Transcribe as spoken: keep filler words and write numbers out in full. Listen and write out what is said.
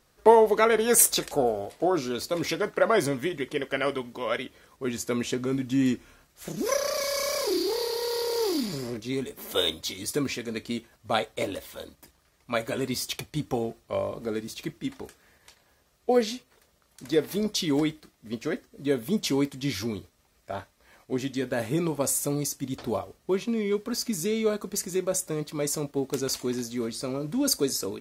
Povo galerístico, hoje estamos chegando para mais um vídeo aqui no canal do Gore. Hoje estamos chegando de... de elefante. Estamos chegando aqui by elephant. My galeristic people. Ó, oh, galeristic people. Hoje, dia vinte e oito... vinte e oito? Dia vinte e oito de junho, tá? Hoje é dia da renovação espiritual. Hoje eu pesquisei, olha que eu pesquisei bastante, mas são poucas as coisas de hoje. São duas coisas só hoje.